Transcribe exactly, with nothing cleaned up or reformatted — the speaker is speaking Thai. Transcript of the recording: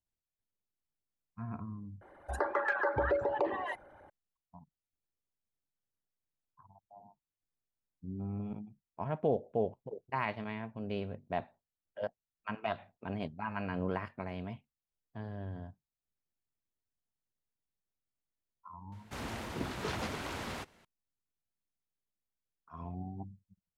อ่าอ่าอืมอ๋อถ้าปลูกปลูกปลูกได้ใช่ไหมครับคุณดีแบบเออมันแบบมันเห็นว่ามันอนุรักษ์อะไรไหมเอออ๋ออ๋อ